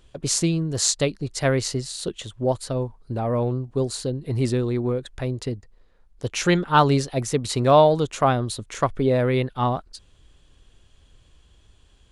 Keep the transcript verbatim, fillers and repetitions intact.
might be seen the stately terraces such as Watteau and our own Wilson in his earlier works painted, the trim alleys exhibiting all the triumphs of Troppierian art.